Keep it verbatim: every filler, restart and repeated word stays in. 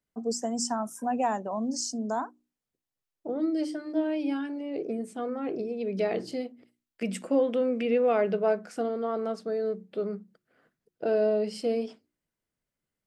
Bu senin şansına geldi. Onun dışında? Onun dışında yani insanlar iyi gibi. Gerçi gıcık olduğum biri vardı. Bak sana onu anlatmayı unuttum. Ee, şey